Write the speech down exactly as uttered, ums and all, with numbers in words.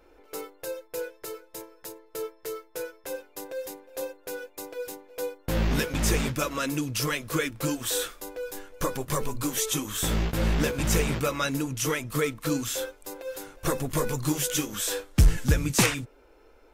Let me tell you about my new drink, Grape Goose. Purple, purple goose juice. Let me tell you about my new drink, Grape Goose. Purple, purple goose juice. Let me tell you